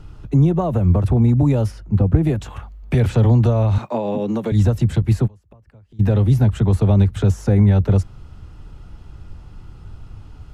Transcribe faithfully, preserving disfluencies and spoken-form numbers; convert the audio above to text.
Niebawem Bartłomiej Bujas, dobry wieczór. Pierwsza runda o nowelizacji przepisów o spadkach i darowiznach przegłosowanych przez Sejm, a teraz